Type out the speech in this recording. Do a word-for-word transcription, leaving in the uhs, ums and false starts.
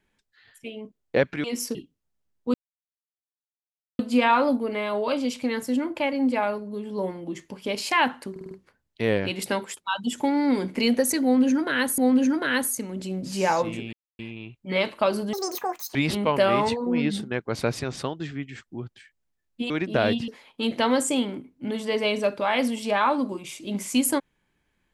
Sim, É pri... isso. O diálogo, né? Hoje as crianças não querem diálogos longos, porque é chato. É, Eles estão acostumados com trinta segundos no máximo, segundos no máximo de, de áudio, sim. né? Por causa dos vídeos curtos. Principalmente com isso, Então, né? Com essa ascensão dos vídeos curtos. e, Prioridade. e- então, assim, nos desenhos atuais, os diálogos em si são